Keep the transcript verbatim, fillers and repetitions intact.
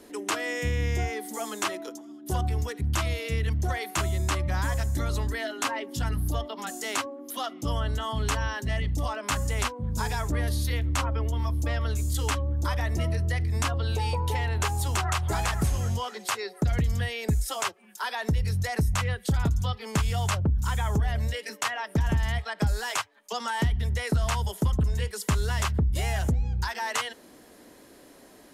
away from a nigga. Fucking with the kid and pray for your nigga. I got girls in real life tryna fuck up my day. Fuck going online, that ain't part of my day. I got real shit poppin' with my family too. I got niggas that can never leave Canada too. I got two mortgages, thirty million in total. I got niggas that'll still try fucking me over. I got rap niggas that I gotta act like I like, but my acting days are over. Fuck them niggas for life. Yeah, I got in.